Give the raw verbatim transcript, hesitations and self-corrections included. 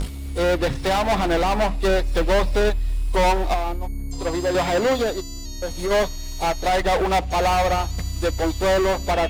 eh, deseamos, anhelamos que se goce con uh, nuestros videos, aleluya, y que Dios uh, traiga una palabra de consuelo para